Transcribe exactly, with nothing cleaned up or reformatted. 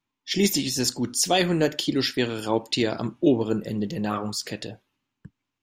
Schließlich ist das gut zweihundert Kilo schwere Raubtier am oberen Ende der Nahrungskette.